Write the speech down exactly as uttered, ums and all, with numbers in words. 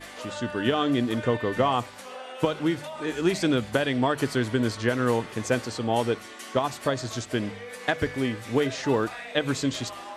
she's super young in, in Coco Gauff. But we've, at least in the betting markets, there's been this general consensus of all that Gauff's price has just been epically way short ever since she's